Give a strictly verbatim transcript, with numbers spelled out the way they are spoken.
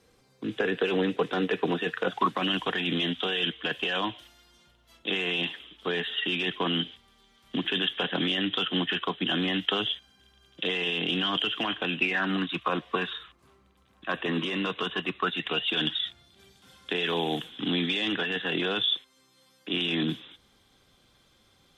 un territorio muy importante como es el casco urbano del corregimiento del Plateado, eh, pues sigue con muchos desplazamientos, con muchos confinamientos, eh, y nosotros como alcaldía municipal pues atendiendo a todo este tipo de situaciones. Pero muy bien, gracias a Dios, y